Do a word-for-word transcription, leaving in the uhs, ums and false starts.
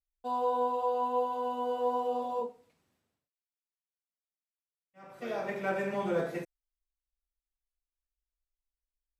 Et après, avec l'avènement de la chrétienté,